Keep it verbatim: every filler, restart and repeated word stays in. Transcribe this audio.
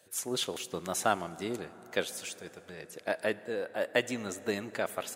Слышал, что на самом деле, кажется, что это, блядь, один из ДНК «Форсажа».